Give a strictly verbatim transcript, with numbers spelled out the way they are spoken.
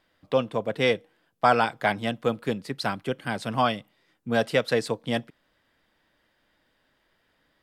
ต้นทั่วประเทศปาละการเรียนเพิ่มขึ้น สิบสามจุดห้า ส่วนร้อยเมื่อเทียบใส่ศกเรียน